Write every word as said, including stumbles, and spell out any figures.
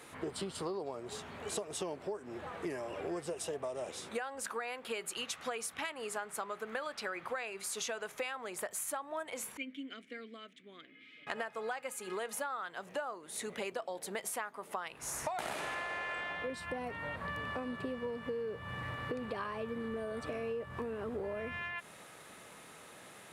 to teach the little ones something so important, you know, what does that say about us? Young's grandkids each placed pennies on some of the military graves to show the families that someone is thinking of their loved one and that the legacy lives on of those who paid the ultimate sacrifice. Respect um, people who, who died in the military on a war.